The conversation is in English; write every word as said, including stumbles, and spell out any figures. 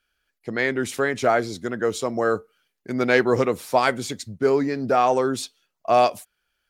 Commanders franchise is going to go somewhere in the neighborhood of five to six billion dollars. Uh,